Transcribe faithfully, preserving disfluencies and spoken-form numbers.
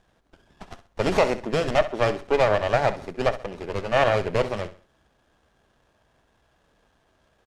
ta lisas, et kui keegi nakkushaigust põdevana lähedase külastamisega regionaalhaige personal